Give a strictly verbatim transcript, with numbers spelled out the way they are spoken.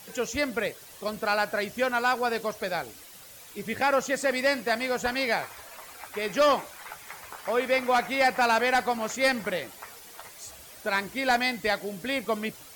hecho siempre contra la traición al agua de Cospedal. Y fijaros si es evidente, amigos y amigas, que yo hoy vengo aquí a Talavera como siempre, tranquilamente a cumplir con mis